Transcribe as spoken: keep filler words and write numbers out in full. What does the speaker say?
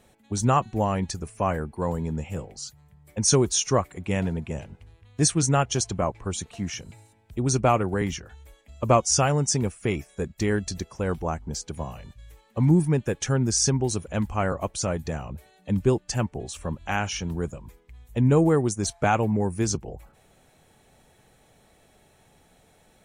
was not blind to the fire growing in the hills, and so it struck again and again. This was not just about persecution. It was about erasure, about silencing a faith that dared to declare blackness divine, a movement that turned the symbols of empire upside down and built temples from ash and rhythm. And nowhere was this battle more visible